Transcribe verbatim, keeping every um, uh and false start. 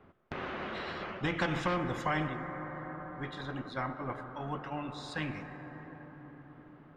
They confirm the finding, which is an example of overtone singing.